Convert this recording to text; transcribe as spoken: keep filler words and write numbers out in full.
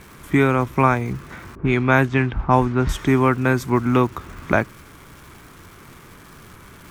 fear of flying. He imagined how the stewardess would look like